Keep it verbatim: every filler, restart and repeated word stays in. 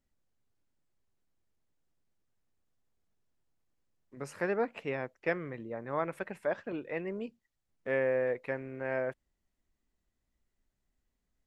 بس خلي بالك هي هتكمل، يعني هو انا فاكر في اخر الانمي آه كان